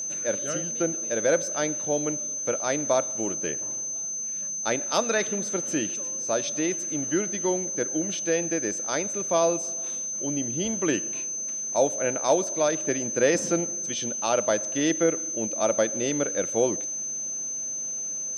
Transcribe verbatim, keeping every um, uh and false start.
erzielten Erwerbseinkommen vereinbart wurde. Ein Anrechnungsverzicht sei stets in Würdigung der Umstände des Einzelfalls und im Hinblick auf einen Ausgleich der Interessen zwischen Arbeitgeber und Arbeitnehmer erfolgt.